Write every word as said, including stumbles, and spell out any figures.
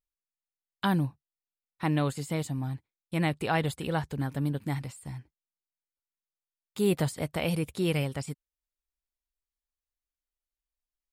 Anu. Hän nousi seisomaan ja näytti aidosti ilahtuneelta minut nähdessään. Kiitos, että ehdit kiireiltäsi.